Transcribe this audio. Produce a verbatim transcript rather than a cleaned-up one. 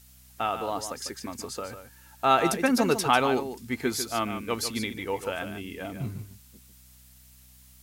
uh, the last like six months or so. Uh, it depends on the title because um, obviously you need the author and the um,